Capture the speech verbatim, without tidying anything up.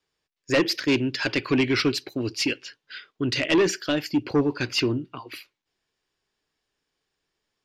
Selbstredend hat der Kollege Schulz provoziert, und Herr Elles greift die Provokation auf.